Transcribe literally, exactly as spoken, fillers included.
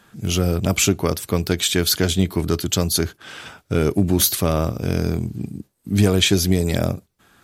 że na przykład w kontekście wskaźników dotyczących ubóstwa wiele się zmienia.